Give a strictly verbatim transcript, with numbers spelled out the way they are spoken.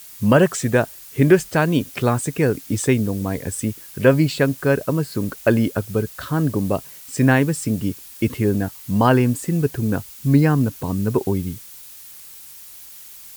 ꯃꯔꯛꯁꯤꯗ, ꯍꯤꯟꯗꯨꯁꯇꯥꯅꯤ ꯀ꯭ꯂꯥꯁꯤꯀꯦꯜ ꯏꯁꯩ-ꯅꯣꯡꯃꯥꯏ ꯑꯁꯤ ꯔꯕꯤ ꯁꯪꯀꯔ ꯑꯃꯁꯨꯡ ꯑꯂꯤ ꯑꯛꯕꯔ ꯈꯥꯟꯒꯨꯝꯕ ꯁꯤꯟꯅꯥꯏꯕꯁꯤꯡꯒꯤ ꯏꯊꯤꯜꯅ ꯃꯥꯂꯦꯝ ꯁꯤꯟꯕ ꯊꯨꯡꯅ ꯃꯤꯌꯥꯝꯅ ꯄꯥꯝꯅꯕ ꯑꯣꯏꯔꯤ꯫